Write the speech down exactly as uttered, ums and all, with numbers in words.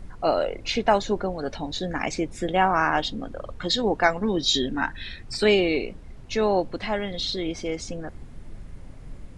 呃，去到处跟我的同事拿一些资料啊什么的。可是我刚入职嘛，所以就不太认识一些新的